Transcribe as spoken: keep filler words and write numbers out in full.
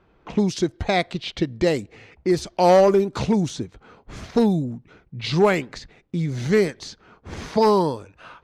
inclusive package today. It's all inclusive. Food, drinks, events, fun,